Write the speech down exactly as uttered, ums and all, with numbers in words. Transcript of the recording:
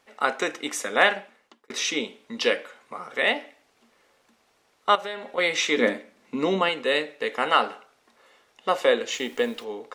atât X L R cât și jack mare, avem o ieșire numai de pe canal. La fel și pentru